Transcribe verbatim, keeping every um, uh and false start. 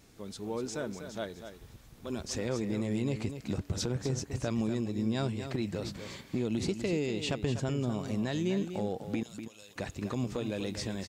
con su bolsa en Buenos Aires. Bueno, si algo que tiene bien es que los personajes están muy bien delineados y escritos. Digo, ¿lo hiciste ya pensando en alguien o vino por el casting? ¿Cómo fue la elección?